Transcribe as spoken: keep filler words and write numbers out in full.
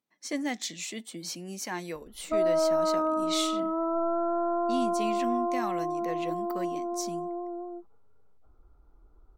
现在只需举行一下有趣的小小仪式，你已经扔掉了你的人格眼镜。